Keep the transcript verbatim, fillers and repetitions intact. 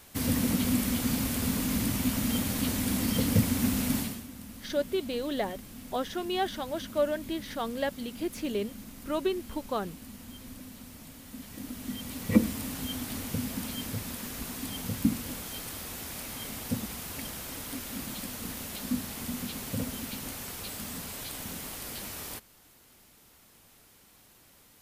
সতী বেউলার অসমীয়া সংস্করণটির সংলাপ লিখেছিলেন প্রবীণ ফুকন।